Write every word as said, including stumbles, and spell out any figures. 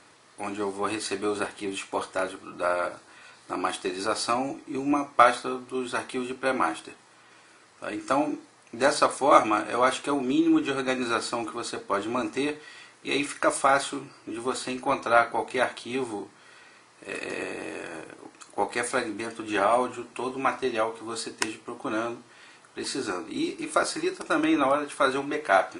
onde eu vou receber os arquivos exportados da, da masterização e uma pasta dos arquivos de pré-master. Tá? Então, dessa forma, eu acho que é o mínimo de organização que você pode manter, e aí fica fácil de você encontrar qualquer arquivo, é, qualquer fragmento de áudio, todo o material que você esteja procurando, precisando. E, e facilita também na hora de fazer um backup.